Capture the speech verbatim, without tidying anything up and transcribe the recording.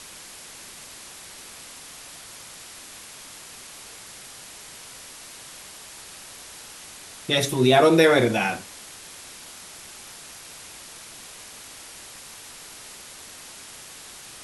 Que estudiaron de verdad.